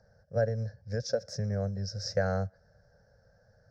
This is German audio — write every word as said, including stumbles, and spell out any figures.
bei den Wirtschaftsjunioren dieses Jahr